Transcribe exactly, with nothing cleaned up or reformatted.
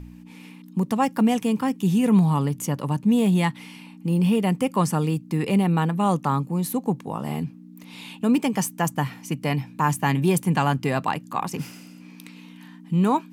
Mutta vaikka melkein kaikki hirmuhallitsijat ovat miehiä, niin heidän tekonsa liittyy enemmän valtaan kuin sukupuoleen. No mitenkäs tästä sitten päästään viestintäalan työpaikkaasi? No,